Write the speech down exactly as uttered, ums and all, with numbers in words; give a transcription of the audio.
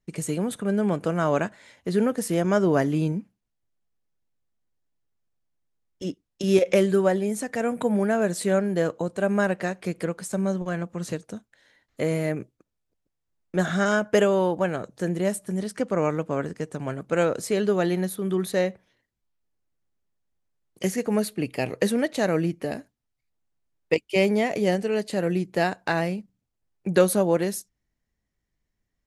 y que seguimos comiendo un montón ahora, es uno que se llama Duvalín. Y, y el Duvalín sacaron como una versión de otra marca que creo que está más bueno, por cierto. Em, ajá, pero bueno, tendrías, tendrías que probarlo para ver qué tan bueno. Pero sí, el Duvalín es un dulce, es que ¿cómo explicarlo? Es una charolita pequeña y adentro de la charolita hay dos sabores